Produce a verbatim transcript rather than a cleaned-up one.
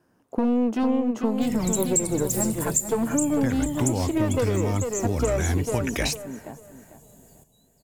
공중 조기 경보기를 비롯한 각종 항공기 십여 대를 탑재할 수 있습니다.